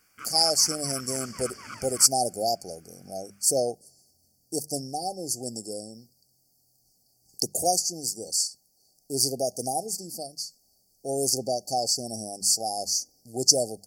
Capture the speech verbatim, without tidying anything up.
Kyle Shanahan game, but but it's not a Garoppolo game, right? So if the Niners win the game, the question is this. Is it about the Niners defense, or is it about Kyle Shanahan slash whichever